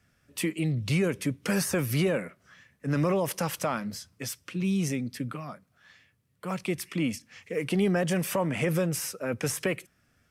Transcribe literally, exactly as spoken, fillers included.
to endure, to persevere in the middle of tough times is pleasing to God. God gets pleased. Can you imagine from heaven's uh, perspective?